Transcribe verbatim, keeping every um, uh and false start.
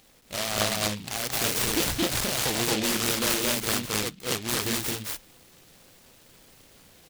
Um, I actually,